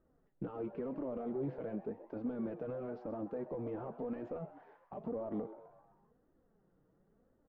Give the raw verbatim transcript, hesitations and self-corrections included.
No, y quiero probar algo diferente. Entonces me meto en el restaurante de comida japonesa a probarlo.